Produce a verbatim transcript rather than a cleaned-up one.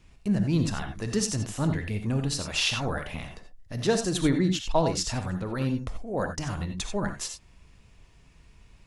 In the meantime, the distant thunder gave notice of a shower at hand, and just as we reached Polly's tavern, the rain poured down in torrents.